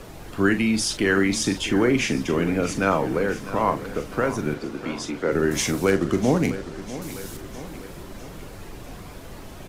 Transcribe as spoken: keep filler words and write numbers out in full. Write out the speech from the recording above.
Pretty scary situation. Joining us now, Laird Cronk, the president of the B C Federation of Labour. Good morning.